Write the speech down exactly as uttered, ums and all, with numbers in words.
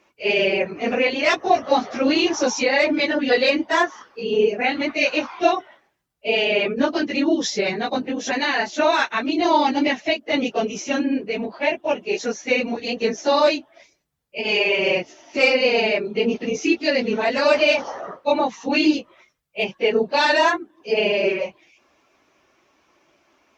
eh, en realidad por construir sociedades menos violentas, y realmente esto eh, no contribuye, no contribuye a nada. Yo, a, a mí no, no me afecta en mi condición de mujer porque yo sé muy bien quién soy, eh, sé de, de mis principios, de mis valores, cómo fui este, educada, eh,